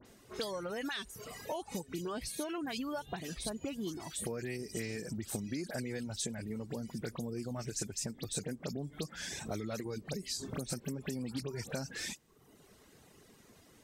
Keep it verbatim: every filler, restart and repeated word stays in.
todo lo demás. Ojo, que no es solo una ayuda para los santiaguinos. Poder eh, difundir a nivel nacional, y uno puede encontrar, como digo, más de setecientos setenta puntos a lo largo del país. Constantemente hay un equipo que está